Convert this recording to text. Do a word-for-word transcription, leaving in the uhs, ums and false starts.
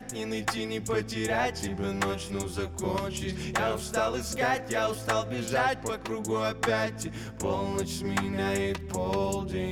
Не найти, не потерять тебя ночь, ну закончить. Я устал искать, я устал бежать по кругу опять. И полночь сменяет полдень.